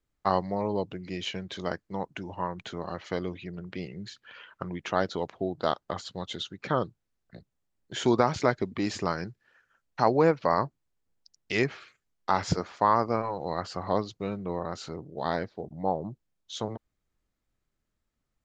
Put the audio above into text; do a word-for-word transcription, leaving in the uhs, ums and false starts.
our moral obligation to like not do harm to our fellow human beings, and we try to uphold that as much as we can. So that's like a baseline. However, if as a father or as a husband or as a wife or mom, someone